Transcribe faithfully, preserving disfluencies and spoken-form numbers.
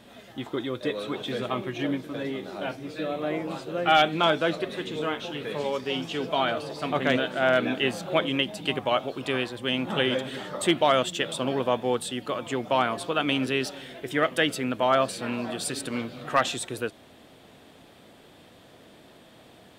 You've got your dip switches that I'm presuming for the uh, P C I lanes? Uh, no, those dip switches are actually for the dual BIOS. It's something okay. that um, is quite unique to Gigabyte. What we do is, is we include two BIOS chips on all of our boards, so you've got a dual BIOS. What that means is, if you're updating the BIOS and your system crashes because there's